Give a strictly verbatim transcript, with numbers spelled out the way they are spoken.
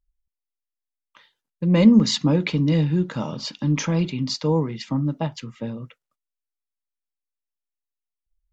The men were smoking their hookahs and trading stories from the battlefield.